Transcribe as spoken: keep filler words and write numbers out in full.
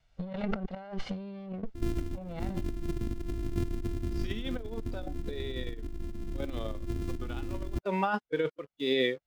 Y yo lo he encontrado así genial. Sí, me gusta. Eh, bueno, los duranos me gustan más, pero es porque